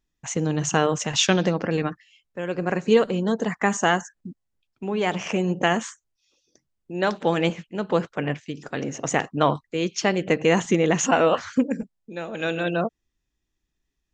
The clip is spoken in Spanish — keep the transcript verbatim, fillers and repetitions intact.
haciendo un asado, o sea, yo no tengo problema. Pero lo que me refiero, en otras casas muy argentas, no pones, no puedes poner Phil Collins. O sea, no, te echan y te quedas sin el asado. No, no, no, no.